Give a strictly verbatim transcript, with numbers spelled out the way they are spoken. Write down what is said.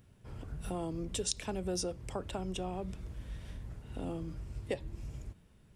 um, just kind of as a part-time job. Um, yeah.